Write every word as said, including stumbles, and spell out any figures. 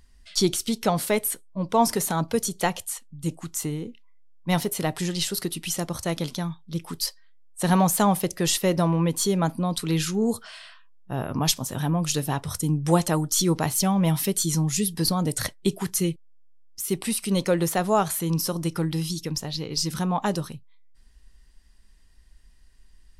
qui explique qu'en fait, on pense que c'est un petit acte d'écouter, mais en fait, c'est la plus jolie chose que tu puisses apporter à quelqu'un, l'écoute. C'est vraiment ça, en fait, que je fais dans mon métier maintenant, tous les jours. Euh, moi, je pensais vraiment que je devais apporter une boîte à outils aux patients, mais en fait, ils ont juste besoin d'être écoutés. C'est plus qu'une école de savoir, c'est une sorte d'école de vie, comme ça. J'ai, j'ai vraiment adoré.